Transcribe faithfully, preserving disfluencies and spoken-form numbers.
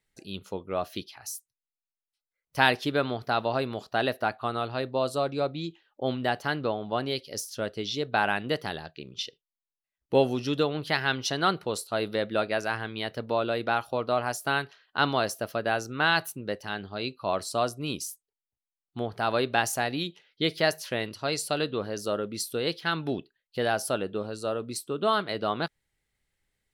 اینفوگرافیک هست. ترکیب محتواهای مختلف در کانال‌های بازاریابی عمدتاً به عنوان یک استراتژی برنده تلقی میشه. با وجود اون که همچنان پست‌های وبلاگ از اهمیت بالایی برخوردار هستند، اما استفاده از متن به تنهایی کارساز نیست. محتوای بصری یکی از ترندهای سال دو هزار و بیست و یک هم بود که در سال دو هزار و بیست و دو هم ادامه